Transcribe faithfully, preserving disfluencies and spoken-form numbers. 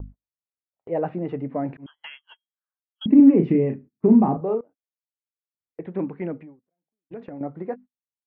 e alla fine c'è tipo anche un... Invece con Bubble è tutto un pochino più... c'è un'applicazione